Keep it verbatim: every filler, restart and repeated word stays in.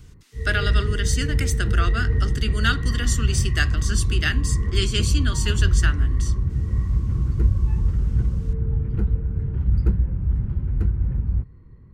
Per a la valoració d'aquesta prova, el tribunal podrà sol·licitar que els aspirants llegeixin els seus exàmens.